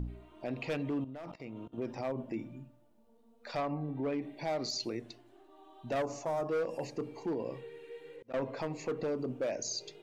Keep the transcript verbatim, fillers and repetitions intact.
and can do nothing without thee. Come, great Paraclete, thou Father of the poor, thou Comforter the best,